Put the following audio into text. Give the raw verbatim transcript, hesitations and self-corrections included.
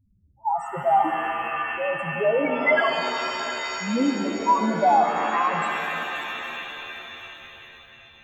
ask about there's very little movement on the bell.